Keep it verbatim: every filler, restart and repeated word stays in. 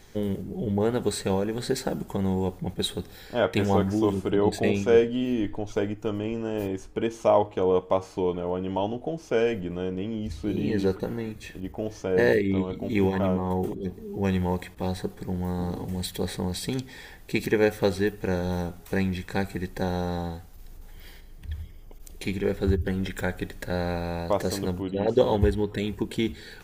humana, você olha e você sabe quando uma pessoa É, a tem um pessoa que abuso, sofreu incêndio. consegue, consegue também, né, expressar o que ela passou, né? O animal não consegue, né? Nem isso Sim, ele, exatamente. ele consegue, É, então é e, e o complicado. animal, o animal que passa por uma, uma situação assim, o que que ele vai fazer para para indicar que ele tá, o que que ele vai fazer para indicar que ele tá tá sendo Passando por abusado, isso, ao né? mesmo tempo que